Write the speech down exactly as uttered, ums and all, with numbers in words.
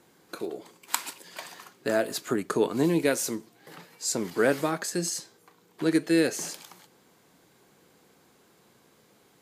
Cool. That is pretty cool. And then we got some some bread boxes. Look at this.